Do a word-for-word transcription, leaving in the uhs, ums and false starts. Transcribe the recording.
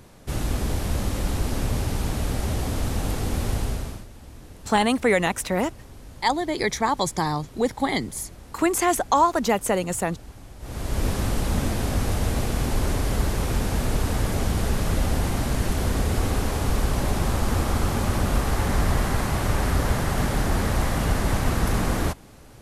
Planning for your next trip? Elevate your travel style with Quince. Quince has all the jet-setting essentials.